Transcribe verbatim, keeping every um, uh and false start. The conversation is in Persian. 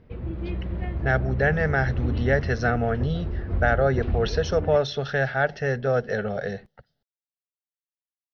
نبودن محدودیت زمانی برای پرسش و پاسخ هر تعداد ارائه